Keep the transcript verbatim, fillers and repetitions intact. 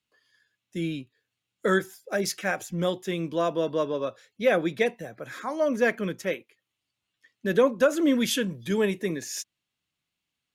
the Earth ice caps melting, blah, blah, blah, blah, blah. Yeah, we get that. But how long is that going to take? Now, don't doesn't mean we shouldn't do anything to